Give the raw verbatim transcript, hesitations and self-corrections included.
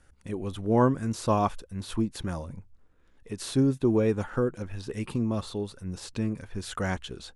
It was warm and soft and sweet-smelling. It soothed away the hurt of his aching muscles and the sting of his scratches.